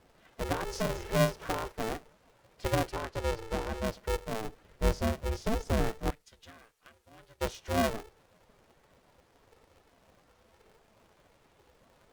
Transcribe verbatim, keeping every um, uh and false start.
And God sends his prophet to go talk to these godless people. He says, he says that, like to John, I'm going to destroy them.